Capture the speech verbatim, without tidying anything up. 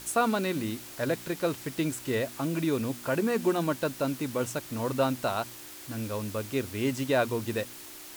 ಹೊಸ ಮನೆಲಿ ಎಲೆಕ್ಟ್ರಿಕಲ್ ಫಿಟ್ಟಿಂಗ್ಸ್ಗೆ ಅಂಗ್ಡಿಯೋನು ಕಡ್ಮೆ ಗುಣಮಟ್ಟದ್ ತಂತಿ ಬಳ್ಸಕ್ ನೋಡ್ದ ಅಂತ ನಂಗ್ ಅವ್ನ್ ಬಗ್ಗೆ ರೇಜಿಗೆ ಆಗೋಗಿದೆ.